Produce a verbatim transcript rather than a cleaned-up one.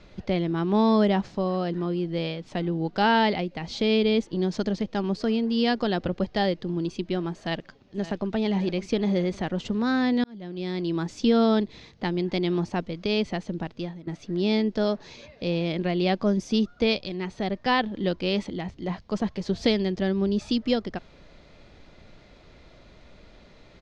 Está el mamógrafo, el móvil de salud bucal, hay talleres y nosotros estamos hoy en día con la propuesta de tu municipio más cerca. Nos acompañan las direcciones de desarrollo humano, la unidad de animación, también tenemos A P T, se hacen partidas de nacimiento. Eh, en realidad consiste en acercar lo que es las, las cosas que suceden dentro del municipio, que